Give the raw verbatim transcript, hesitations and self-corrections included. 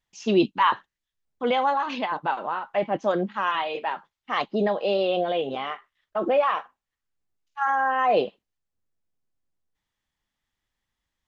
ชีวิตแบบเขาเรียกว่าอะไรอะแบบว่าไปผจญภัยแบบหากินเอาเองอะไรอย่างเงี้ยเราก็อยากใช่